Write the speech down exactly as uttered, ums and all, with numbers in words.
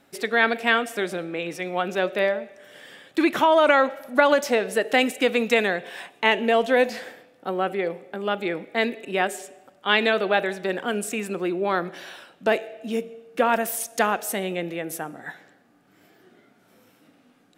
Instagram accounts, there's amazing ones out there. Do we call out our relatives at Thanksgiving dinner? Aunt Mildred, I love you, I love you. And yes, I know the weather's been unseasonably warm, but you gotta stop saying Indian summer.